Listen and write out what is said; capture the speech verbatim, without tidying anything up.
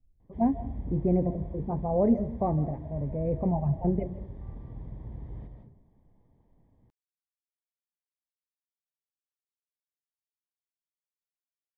Y tiene como sus a favor y sus contras, porque es como bastante.